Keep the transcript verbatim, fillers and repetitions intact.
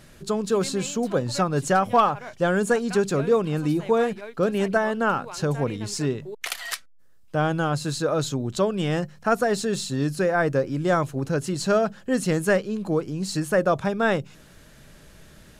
终究是书本上的佳话。两人在一九九六年离婚，隔年戴安娜车祸离世。戴安娜逝世二十五周年，她在世时最爱的一辆福特汽车，日前在英国银石赛道拍卖。